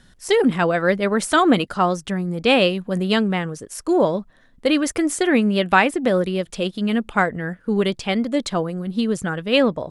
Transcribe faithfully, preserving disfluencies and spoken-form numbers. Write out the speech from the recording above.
Soon, however, there were so many calls during the day when the young man was at school that he was considering the advisability of taking in a partner who would attend to the towing when he was not available.